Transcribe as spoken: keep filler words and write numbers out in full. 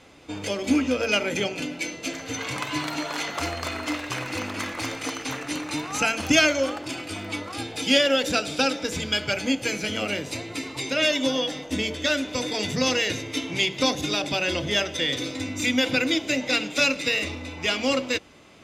Orgullo de la región. Santiago, quiero exaltarte si me permiten, señores. Traigo mi canto con flores, mi toxla para elogiarte. Si me permiten cantarte, de amor te